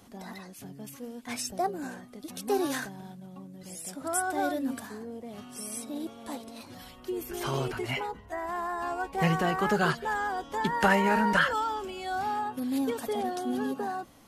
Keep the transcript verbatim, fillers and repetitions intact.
明日も生きてるよ。そう伝えるのが精一杯で。そうだね。やりたいことがいっぱいあるんだ。夢を語る君には